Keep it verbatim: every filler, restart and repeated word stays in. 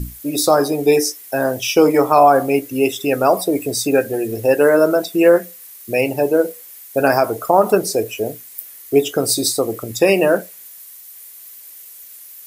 resizing this and show you how I made the H T M L. So you can see that there is a header element here, main header. Then I have a content section, which consists of a container,